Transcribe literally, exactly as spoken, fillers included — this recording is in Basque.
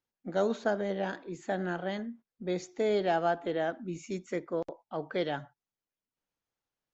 Gauza bera izan arren, beste era batera bizitzeko aukera.